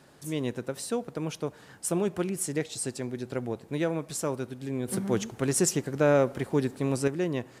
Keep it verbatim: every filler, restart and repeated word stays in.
изменит это все, потому что самой полиции легче с этим будет работать. Но я вам описал вот эту длинную цепочку. Полицейский, когда приходит к нему заявление,